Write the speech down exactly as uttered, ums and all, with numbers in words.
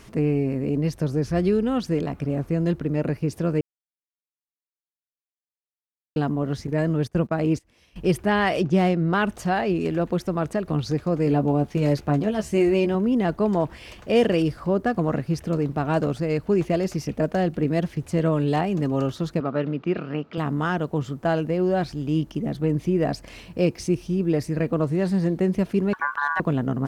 de, en estos desayunos de la creación del primer registro de la morosidad en nuestro país. Está ya en marcha y lo ha puesto en marcha el Consejo de la Abogacía Española. Se denomina como R I J, como Registro de Impagados eh, Judiciales, y se trata del primer fichero online de morosos que va a permitir reclamar o consultar deudas líquidas, vencidas, exigibles y reconocidas en sentencia firme con la norma